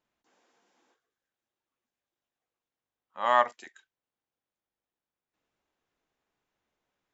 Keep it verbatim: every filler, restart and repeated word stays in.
artik